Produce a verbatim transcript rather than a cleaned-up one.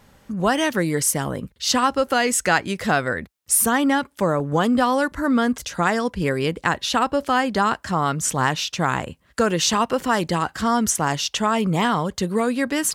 Whatever you're selling, Shopify's got you covered. Sign up for a one dollar per month trial period at shopify.com slash try. Go to shopify.com slash try now to grow your business.